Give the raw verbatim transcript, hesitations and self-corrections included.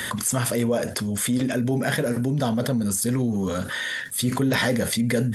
بتسمعها في اي وقت. وفي الالبوم، اخر البوم ده عامه منزله، فيه كل حاجه فيه بجد.